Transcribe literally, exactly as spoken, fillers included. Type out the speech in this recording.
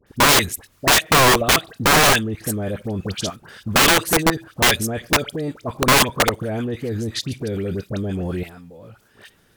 Nézd, technológiak, de nem emlékszem erre pontosan. Valószínű, ha ez megtörtént, akkor nem akarok rá emlékezni, és kitörlődött a memóriámból.